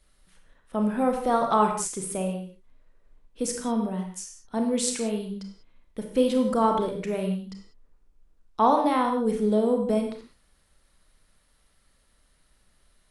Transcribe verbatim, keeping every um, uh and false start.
From her fell arts to say, his comrades, unrestrained, the fatal goblet drained, all now with low bent